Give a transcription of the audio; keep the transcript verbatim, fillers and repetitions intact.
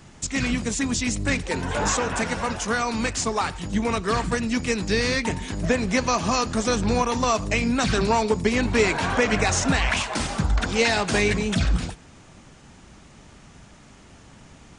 Skinny, you can see what she's thinking. So take it from Trail Mix-a-Lot. You want a girlfriend you can dig? Then give a hug, cause there's more to love. Ain't nothing wrong with being big. Baby got snacks. Yeah, baby.